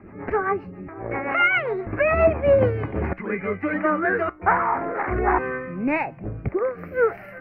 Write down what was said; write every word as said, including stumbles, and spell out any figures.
Gosh. Hey, baby! Twinkle, twinkle, little... Ned.